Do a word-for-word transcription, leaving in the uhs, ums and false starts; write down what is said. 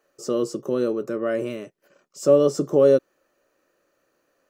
Solo Sikoa with the right hand. Solo Sikoa